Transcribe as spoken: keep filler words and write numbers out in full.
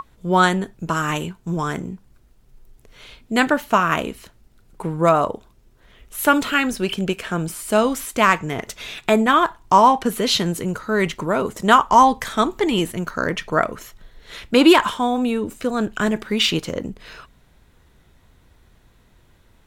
one by one. Number five, grow. Sometimes we can become so stagnant, and not all positions encourage growth. Not all companies encourage growth. Maybe at home you feel unappreciated,